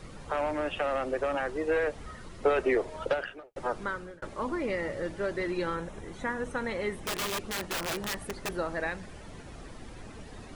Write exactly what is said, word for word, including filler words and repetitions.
تمام شنوندگان عزیز رادیو. ممنونم. آقای جادریان، شهرستان ازدواج یکی از جاهایی هستش که ظاهراً